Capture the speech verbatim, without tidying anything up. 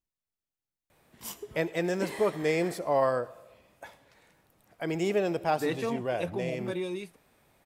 And, and in this book, names are, I mean, even in the passages you read, name,